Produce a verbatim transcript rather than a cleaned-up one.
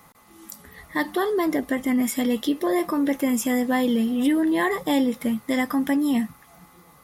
Actualmente pertenece al equipo de competencia de baile Junior Elite de la compañía.